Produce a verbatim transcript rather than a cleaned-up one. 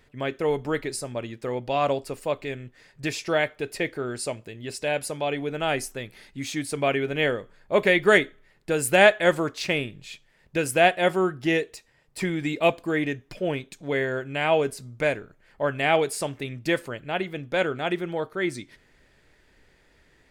You might throw a brick at somebody. You throw a bottle to fucking distract a ticker or something. You stab somebody with an ice thing. You shoot somebody with an arrow. Okay, great. Does that ever change? Does that ever get to the upgraded point where now it's better? Or now it's something different? Not even better, not even more crazy.